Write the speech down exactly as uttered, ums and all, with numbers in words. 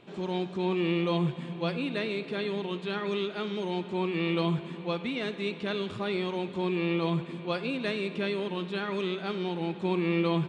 كله وإليك يرجع الأمر كله وبيدك الخير كله وإليك يرجع الأمر كله